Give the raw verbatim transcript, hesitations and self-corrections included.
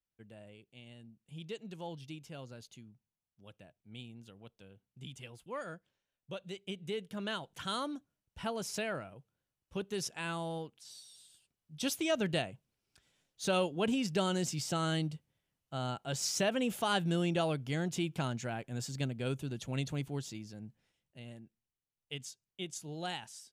day, and he didn't divulge details as to what that means or what the details were, but th- it did come out. Tom Pelissero put this out just the other day. So what he's done is he signed uh, a seventy-five million dollars guaranteed contract, and this is going to go through the twenty twenty-four season, and it's it's less